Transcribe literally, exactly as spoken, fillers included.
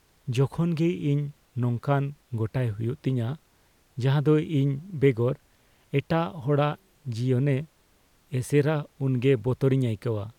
ᱡᱚᱠᱷᱚᱱ ᱜᱮ ᱤᱧ ᱱᱚᱝᱠᱟᱱ ᱜᱚᱴᱟᱭ ᱦᱩᱭᱩᱜ ᱛᱤᱧᱟᱹ ᱡᱟᱦᱟᱸ ᱫᱚ ᱤᱧ ᱵᱮᱜᱚᱨ ᱮᱴᱟᱜ ᱦᱚᱲᱟᱜ ᱡᱤᱭᱚᱱᱮ ᱮᱥᱮᱨᱟ ᱩᱱᱜᱮ ᱵᱚᱛᱚᱨᱤᱧ ᱟᱹᱭᱠᱟᱹᱣᱟ ᱾